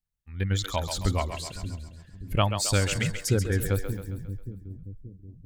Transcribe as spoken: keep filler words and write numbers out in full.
musikalsk begavelse. Frans Schmidt ble født